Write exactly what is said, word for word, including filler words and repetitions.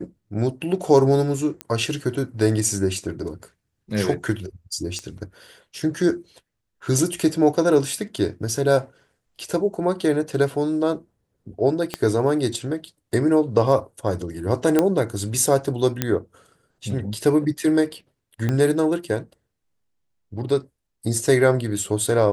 Mutluluk hormonumuzu aşırı kötü dengesizleştirdi bak. Evet. Çok kötü dengesizleştirdi. Çünkü hızlı tüketime o kadar alıştık ki. Mesela kitap okumak yerine telefonundan on dakika zaman geçirmek emin ol daha faydalı geliyor. Hatta ne on dakikası bir saati bulabiliyor. Hı Şimdi hı. kitabı bitirmek günlerini alırken burada Instagram gibi sosyal